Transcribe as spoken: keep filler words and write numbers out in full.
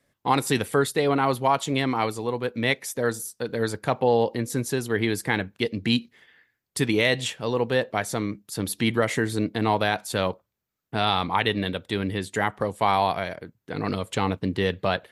honestly, the first day when I was watching him, I was a little bit mixed. There's there's a couple instances where he was kind of getting beat to the edge a little bit by some some speed rushers and, and all that. So um, I didn't end up doing his draft profile. I, I don't know if Jonathan did, but